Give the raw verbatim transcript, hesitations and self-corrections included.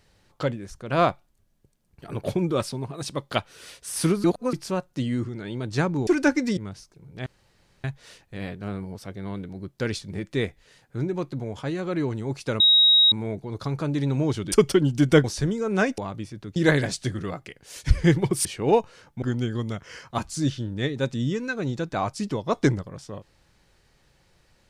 かりですから、あの今度はその話ばっかするよこいつはっていう風な今ジャブをするだけで言いますけどね。えー、だからもうお酒飲んでもぐったりして寝て、んでもってもう這い上がるように起きたらもうこのカンカン照りの猛暑で外に出たセミがないと浴びせとイライラしてくるわけもうでしょ。もうねこんな暑い日にね、だって家の中にいたって暑いと分かってんだからさ。